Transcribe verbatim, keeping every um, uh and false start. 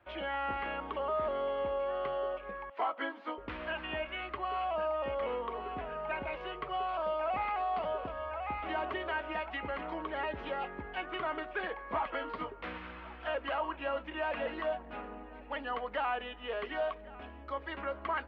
Chambo, Fabinzo, Naniego, Tatasingo, Diatina, Diatima, Kumnaja, and Dinamisi, Fabinzo, Ebia, Udia, Udia, when you got it, yeah, yeah, Coffee Blood Man,